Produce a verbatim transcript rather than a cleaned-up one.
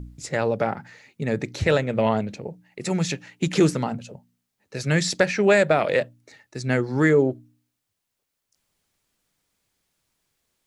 detail about, you know, the killing of the Minotaur. It's almost just, he kills the Minotaur. There's no special way about it. There's no real